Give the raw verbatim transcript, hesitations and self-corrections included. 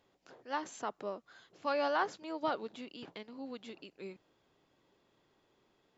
Last supper for your last meal what would you eat and who would you eat with